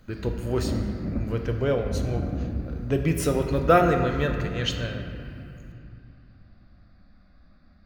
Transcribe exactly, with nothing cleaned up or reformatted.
топ восемь вэ тэ бэ он смог добиться вот на данный момент, конечно,